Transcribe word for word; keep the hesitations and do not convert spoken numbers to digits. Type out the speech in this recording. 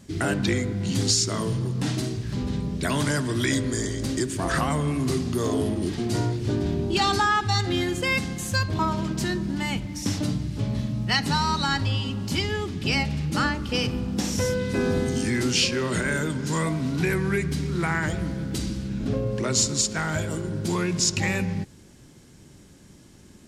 I dig you so. Don't ever leave me if I holler go. Your love and music's a potent mix. That's all I need to get my kicks. You sure have a lyric line, plus a style words can't